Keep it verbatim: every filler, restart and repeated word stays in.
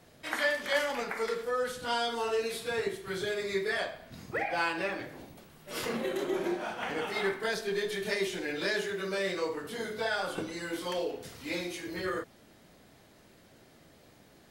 Ladies and gentlemen, for the first time on any stage, presenting Yvette, Dynamic. In a feat of prestidigitation and legerdemain over two thousand years old, the ancient mirror